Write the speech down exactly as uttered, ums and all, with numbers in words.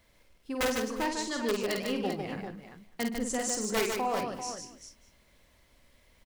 He was unquestionably an able man, and possessed some great qualities.